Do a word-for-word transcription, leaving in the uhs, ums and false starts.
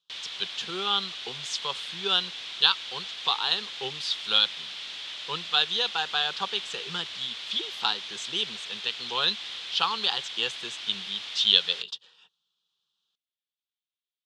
Betören, ums Verführen, ja, und vor allem ums Flirten. Und weil wir bei Biotopics ja immer die Vielfalt des Lebens entdecken wollen, schauen wir als erstes in die Tierwelt.